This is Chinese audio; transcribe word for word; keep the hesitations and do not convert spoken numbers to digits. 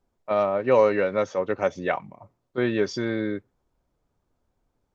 呃幼儿园那时候就开始养嘛，所以也是